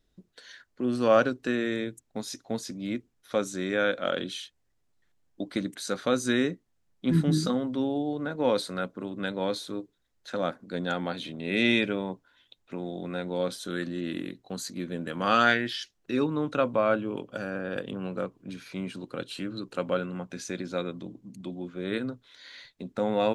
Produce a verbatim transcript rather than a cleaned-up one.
para o usuário ter cons conseguir fazer a- as, o que ele precisa fazer em Uhum. função do negócio, né? Para o negócio, sei lá, ganhar mais dinheiro, para o negócio ele conseguir vender mais. Eu não trabalho, eh, em um lugar de fins lucrativos, eu trabalho numa terceirizada do, do governo, então lá